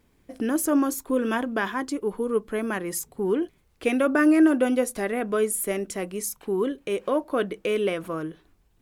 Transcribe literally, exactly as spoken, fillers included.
Beth nosomo skul mar Bahati Uhuru Primary School kendo bang'e nodonjo Starehe Boys Center gi skul e O kod A level.